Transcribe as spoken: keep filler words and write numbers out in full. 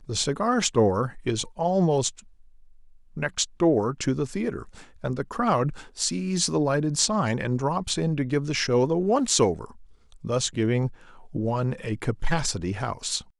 The cigar store is almost next door to the theater, and the crowd sees the lighted sign and drops in to give the show the once-over, thus giving one a capacity house.